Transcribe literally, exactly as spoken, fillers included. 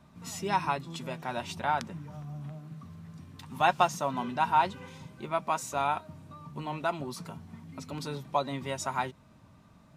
se a rádio estiver cadastrada, vai passar o nome da rádio e vai passar o nome da música. Mas como vocês podem ver, essa rádio